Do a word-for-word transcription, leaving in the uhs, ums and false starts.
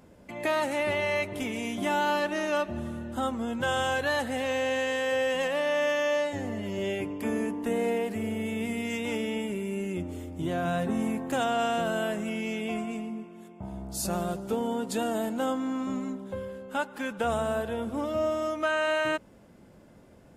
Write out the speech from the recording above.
कहे कि यार अब हम ना रहे, एक तेरी यारी का ही सातों जन्म हकदार हूँ मैं।